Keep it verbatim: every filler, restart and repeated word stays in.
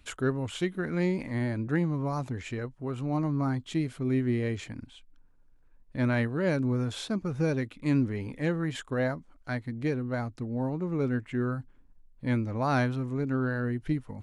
Scribble secretly and dream of authorship was one of my chief alleviations, and I read with a sympathetic envy every scrap I could get about the world of literature and the lives of literary people.